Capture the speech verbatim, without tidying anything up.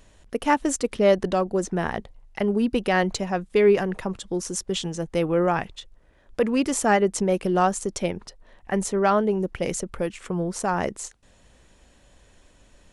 The Kaffirs declared the dog was mad, and we began to have very uncomfortable suspicions that they were right. But we decided to make a last attempt, and surrounding the place approached from all sides.